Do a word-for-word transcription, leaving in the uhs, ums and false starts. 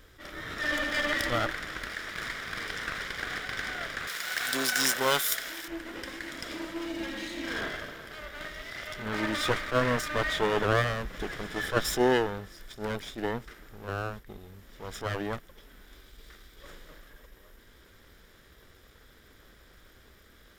Ouais. douze dix-neuf. On a voulu surprendre hein, ce match euh, droit, hein, peut-être un peu forcé, euh, c'est fini un filet. Voilà, il faut en servir.